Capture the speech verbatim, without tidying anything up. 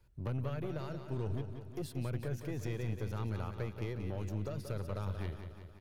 بنواری لال پروہت اس مرکز کے زیر انتظام علاقے کے موجودہ سربراہ ہیں۔